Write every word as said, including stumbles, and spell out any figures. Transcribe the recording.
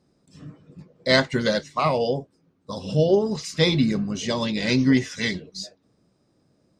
After that foul, the whole stadium was yelling angry things.